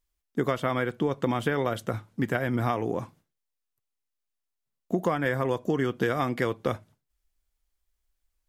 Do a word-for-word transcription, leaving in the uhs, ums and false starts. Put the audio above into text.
joka saa meidät tuottamaan sellaista, mitä emme halua. Kukaan ei halua kurjuutta ja ankeutta,